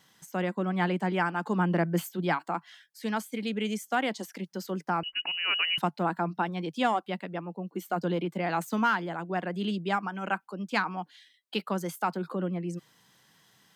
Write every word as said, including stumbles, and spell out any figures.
storia coloniale italiana come andrebbe studiata. Sui nostri libri di storia c'è scritto soltanto fatto la campagna di Etiopia, che abbiamo conquistato l'Eritrea e la Somalia, la guerra di Libia, ma non raccontiamo che cosa è stato il colonialismo